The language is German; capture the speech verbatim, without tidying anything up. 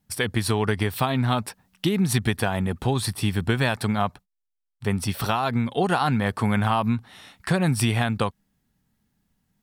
die Episode gefallen hat, geben Sie bitte eine positive Bewertung ab. Wenn Sie Fragen oder Anmerkungen haben, können Sie Herrn Doktor